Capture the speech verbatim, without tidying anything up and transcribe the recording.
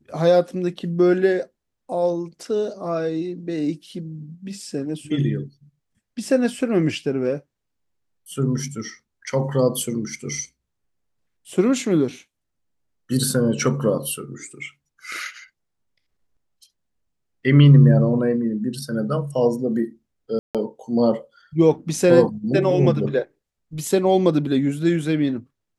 hayatımdaki böyle altı ay, belki bir sene Bir sürmüş. yıl Bir sene sürmemiştir be. sürmüştür. Çok rahat sürmüştür. Sürmüş müdür? Bir sene çok rahat sürmüştür. Eminim yani ona eminim. Bir seneden fazla bir e, kumar Yok, bir sene, bir sene bağımlılığım olmadı oldu. bile. Bir sene olmadı bile, yüzde yüz eminim.